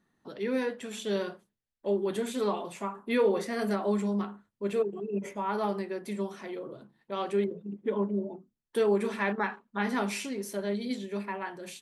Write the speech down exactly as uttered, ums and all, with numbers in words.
因为就是我我就是老刷，因为我现在在欧洲嘛，我就老有刷到那个地中海游轮，然后就也是去欧洲玩。对，我就还蛮蛮想试一次的，但一直就还懒得试。